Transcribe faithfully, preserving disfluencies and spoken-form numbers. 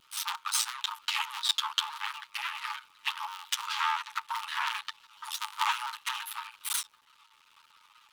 four percent of Kenya's total land area belong to herd upon herd of the wild elephants.